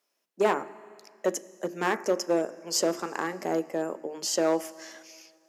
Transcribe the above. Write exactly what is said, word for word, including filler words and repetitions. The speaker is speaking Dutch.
ja, het, het maakt dat we onszelf gaan aankijken, onszelf